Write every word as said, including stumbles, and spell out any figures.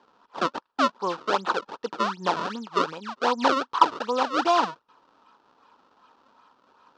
Equal friendships between men and women will make it possible every day.